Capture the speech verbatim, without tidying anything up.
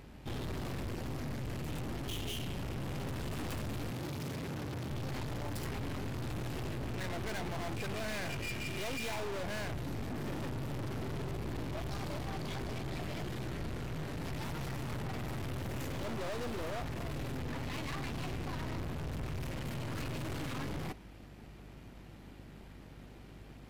Này mà cái nào mà hồng sinh quá ha, gấu dâu rồi ha. Nhóm lửa, nhóm lửa.